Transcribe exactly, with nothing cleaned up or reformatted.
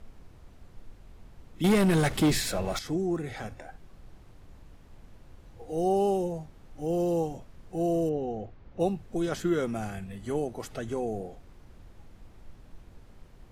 Pienellä kissalla suuri hätä. Oo, oo, oo, pomppuja syömään joukosta joo.